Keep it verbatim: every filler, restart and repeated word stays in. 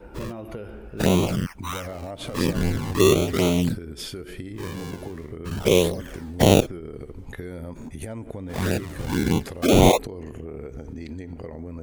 Penaltă la da, așa să fie, mă bucur foarte mult că Ian Conelei, traducător din limba română